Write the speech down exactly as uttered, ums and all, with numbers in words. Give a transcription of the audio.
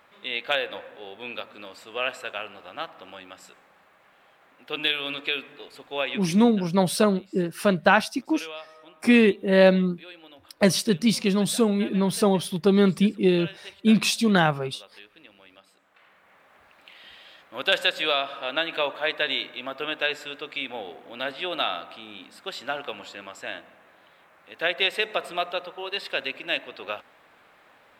彼の文学の素晴らしさがあるのだなと思います。Os números não são uh, fantásticos, que um, as estatísticas não são, não são absolutamente uh, inquestionáveis.